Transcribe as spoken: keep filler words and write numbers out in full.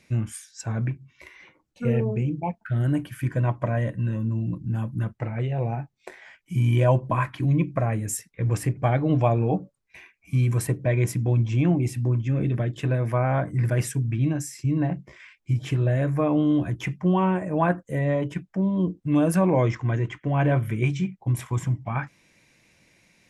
sabe? Que é Hum. bem bacana, que fica na praia, no, no- na, na praia lá, e é o Parque Unipraias. É, você paga um valor e você pega esse bondinho, e esse bondinho ele vai te levar, ele vai subindo assim, né? E te leva um, é tipo uma, é uma, é tipo um, não é zoológico, mas é tipo uma área verde, como se fosse um parque,